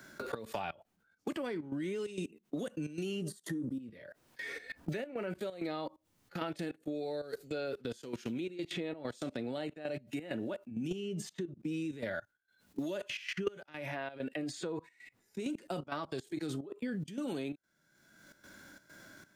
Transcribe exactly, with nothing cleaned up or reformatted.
profile. What do I really, what needs to be there? Then when I'm filling out content for the, the social media channel or something like that, again, what needs to be there? What should I have? And, and so think about this, because what you're doing